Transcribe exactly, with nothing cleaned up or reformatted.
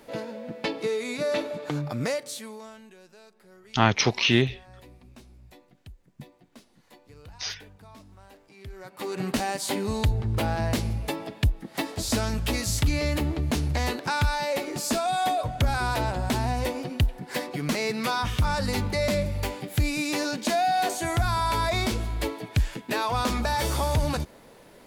Ha, çok iyi.